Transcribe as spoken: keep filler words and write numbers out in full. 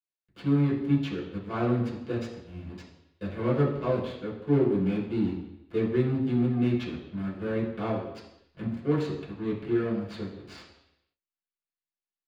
A peculiar feature of the violence of destiny is that however polished or cruel we may be, they wring human nature from our very bowels and force it to reappear on the surface.